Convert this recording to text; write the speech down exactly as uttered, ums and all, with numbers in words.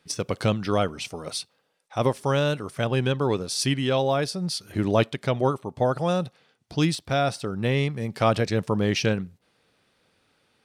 that become drivers for us. Have a friend or family member with a C D L license who'd like to come work for Parkland? Please pass their name and contact information.